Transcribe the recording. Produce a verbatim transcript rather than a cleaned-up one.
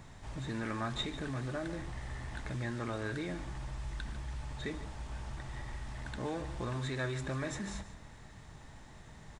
haciéndolo más chico, más grande, cambiándolo de día, ¿sí? O podemos ir a vista meses